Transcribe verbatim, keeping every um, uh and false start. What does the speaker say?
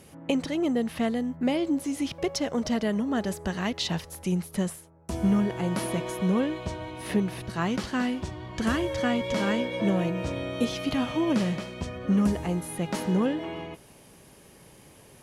In dringenden Fällen melden Sie sich bitte unter der Nummer des Bereitschaftsdienstes null eins sechs null fünf drei drei drei drei drei neun. Ich wiederhole null eins sechs null